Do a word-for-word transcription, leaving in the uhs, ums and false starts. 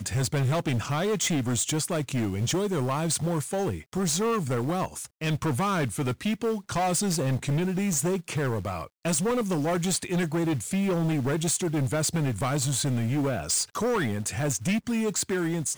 has been helping high achievers just like you enjoy their lives more fully, preserve their wealth, and provide for the people, causes, and communities they care about. As one of the largest integrated fee-only registered investment advisors in the U S, Corient has deeply experienced